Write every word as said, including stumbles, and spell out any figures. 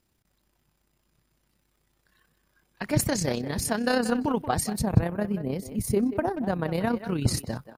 Aquestes eines s'han de desenvolupar sense rebre diners i sempre de manera altruista.